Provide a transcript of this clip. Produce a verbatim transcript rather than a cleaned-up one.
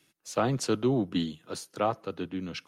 Sainza dubi, as tratta dad üna